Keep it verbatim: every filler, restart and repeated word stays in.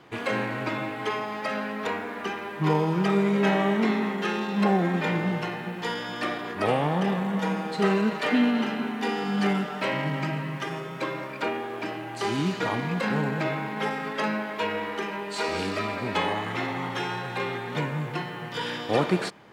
無淚也無言，望着天一片，只感到情懷。我的